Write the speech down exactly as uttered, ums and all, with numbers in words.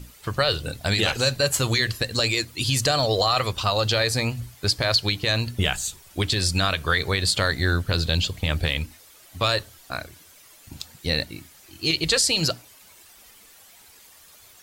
for president. I mean, yes. that, that's the weird thing. Like, it, he's done a lot of apologizing this past weekend. Yes. Which is not a great way to start your presidential campaign. But, uh, yeah, it, it just seems